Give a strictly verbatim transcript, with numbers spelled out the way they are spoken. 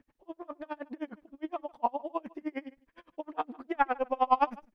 ผมทำงานดึกผมไม่ยอมมาขอโอทีผมทำทุกอย่างเลยบอส